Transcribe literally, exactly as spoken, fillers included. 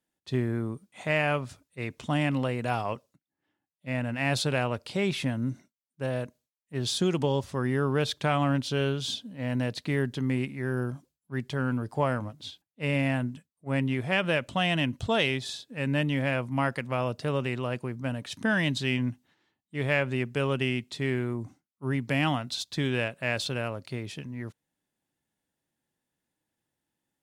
to have a plan laid out and an asset allocation that is suitable for your risk tolerances and that's geared to meet your return requirements. And when you have that plan in place and then you have market volatility like we've been experiencing, you have the ability to rebalance to that asset allocation. You're